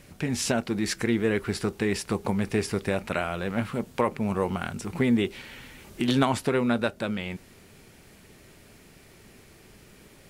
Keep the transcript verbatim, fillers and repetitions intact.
pensato di scrivere questo testo come testo teatrale, ma è proprio un romanzo, quindi il nostro è un adattamento.